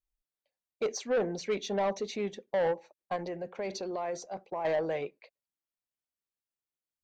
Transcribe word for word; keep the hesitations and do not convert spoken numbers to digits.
Its rims reach an altitude of and in the crater lies a playa lake.